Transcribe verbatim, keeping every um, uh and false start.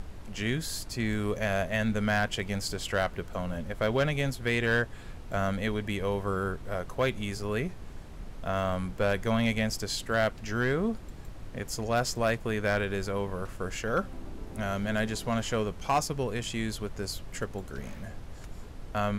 juice to uh, end the match against a strapped opponent. If I went against Vader, um, it would be over uh, quite easily. Um, but going against a strapped Drew, it's less likely that it is over for sure. Um, and I just want to show the possible issues with this triple green. Um,